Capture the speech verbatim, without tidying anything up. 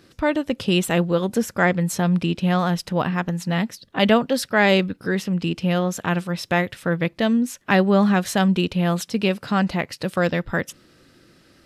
part of the case I will describe in some detail as to what happens next. I don't describe gruesome details out of respect for victims. I will have some details to give context to further parts.